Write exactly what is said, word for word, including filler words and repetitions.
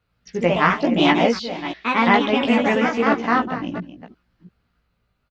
who they have to manage, and they can't really see what's happening.